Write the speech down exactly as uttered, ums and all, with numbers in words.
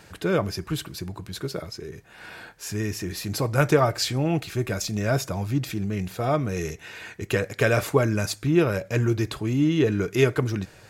Mais c'est plus que, c'est beaucoup plus que ça. C'est, c'est, c'est, c'est une sorte d'interaction qui fait qu'un cinéaste a envie de filmer une femme et, et qu'à, qu'à la fois elle l'inspire, elle le détruit, elle, et comme je le dis,